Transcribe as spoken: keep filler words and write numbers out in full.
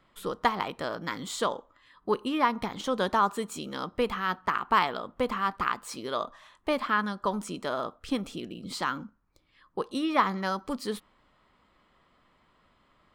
所带来的难受，我依然感受得到自己呢被他打败了，被他打击了，被他呢攻击的遍体鳞伤。我依然呢不知